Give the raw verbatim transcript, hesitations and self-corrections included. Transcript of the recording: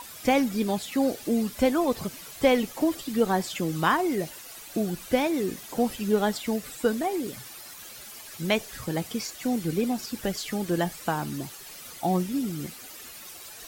telle dimension ou telle autre, telle configuration mâle ou telle configuration femelle. Mettre la question de l'émancipation de la femme en ligne